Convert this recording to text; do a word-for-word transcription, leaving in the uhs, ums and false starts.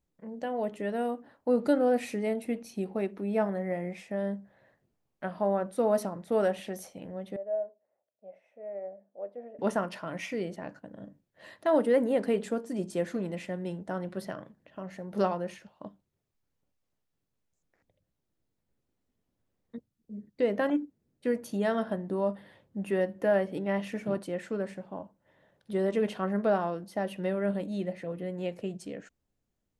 嗯，但我觉得我有更多的时间去体会不一样的人生，然后我做我想做的事情，我觉得也是，我就是我想尝试一下可能，但我觉得你也可以说自己结束你的生命，当你不想长生不老的时候。嗯，对，当你就是体验了很多，你觉得应该是时候结束的时候，你觉得这个长生不老下去没有任何意义的时候，我觉得你也可以结束。